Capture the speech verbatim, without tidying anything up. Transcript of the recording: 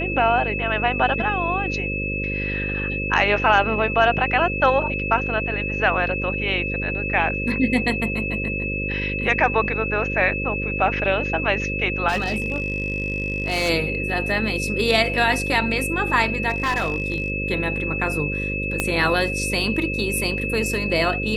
embora. E minha mãe, vai embora pra onde? Aí eu falava, eu vou embora pra aquela torre que passa na televisão. Era a Torre Eiffel, né, no caso. E acabou que não deu certo, não fui pra França, mas fiquei do ladinho. Mas, é, exatamente. E é, eu acho que é a mesma vibe da Carol, que, que a minha prima casou. Tipo assim, ela sempre quis, sempre foi o sonho dela. E